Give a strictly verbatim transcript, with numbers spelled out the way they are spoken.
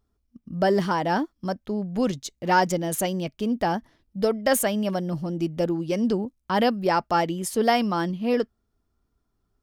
ಬಲ್ಹಾರಾ ಮತ್ತು ಬುರ್ಜ್ ರಾಜನ ಸೈನ್ಯಕ್ಕಿಂತ ದೊಡ್ಡ ಸೈನ್ಯವನ್ನು ಹೊಂದಿದ್ದರು ಎಂದು ಅರಬ್ ವ್ಯಾಪಾರಿ ಸುಲೈಮಾನ್ ಹೇಳು